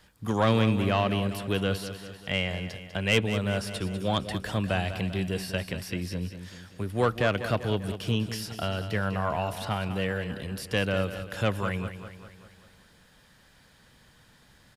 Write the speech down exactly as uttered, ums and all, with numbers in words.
growing the audience with us and enabling us to want to come back and do this second season. We've worked out a couple of the kinks uh, during our off time there, and instead of covering